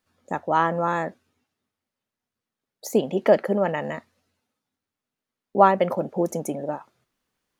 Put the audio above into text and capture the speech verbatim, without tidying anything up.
จากว่านว่า สิ่งที่เกิดขึ้นวันนั้นน่ะ ว่านเป็นคนพูดจริง ๆ หรือเปล่า?